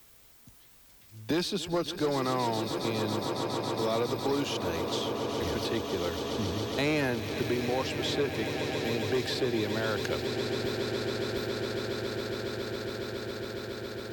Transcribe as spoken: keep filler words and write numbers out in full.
This is what's going on in a lot of the blue states in particular, mm-hmm. and to be more specific, in big city America.